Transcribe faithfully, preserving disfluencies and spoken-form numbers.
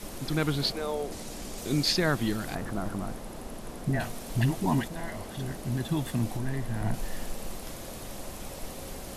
En toen hebben ze snel een Serviër eigenaar gemaakt. Ja, en hoe kwam ik daarachter? Met hulp van een collega